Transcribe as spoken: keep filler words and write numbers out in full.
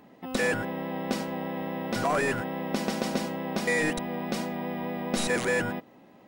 ten, nine, eight, seven,